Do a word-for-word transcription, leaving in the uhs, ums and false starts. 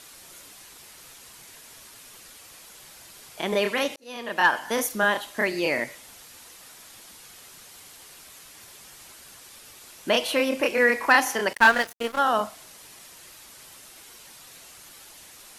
And they rake in about this much per year. Make sure you put your request in the comments below.